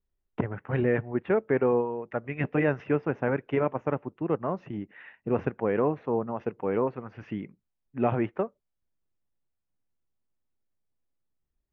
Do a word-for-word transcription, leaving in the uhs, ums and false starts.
Que me spoilees mucho, pero también estoy ansioso de saber qué va a pasar a futuro, ¿no? Si él va a ser poderoso o no va a ser poderoso, no sé si lo has visto.